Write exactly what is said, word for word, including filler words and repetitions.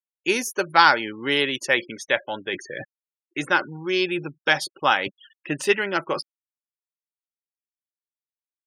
is the value really taking Stefon Diggs here? Is that really the best play, considering I've got